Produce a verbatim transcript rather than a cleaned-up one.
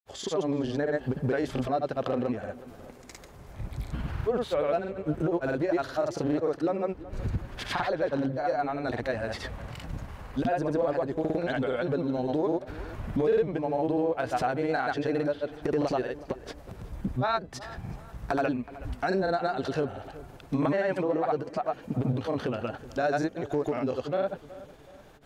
خصوصا الجنايات بالتعيش في المناطق الرملية. يرسل عن البيئة الخاصة بلندن حالة البيئة عن الحكاية هذه. لازم الواحد يكون عنده علم بالموضوع، ملم بالموضوع السابقين عشان يقدر يطلع. بعد العلم عندنا الخبرة، ما ينفع الواحد يطلع بدون خبرة، لازم يكون عنده خبرة